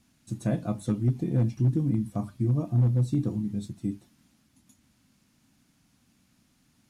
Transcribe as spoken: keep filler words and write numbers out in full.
In dieser Zeit absolvierte er ein Studium im Fach Jura an der Waseda-Universität.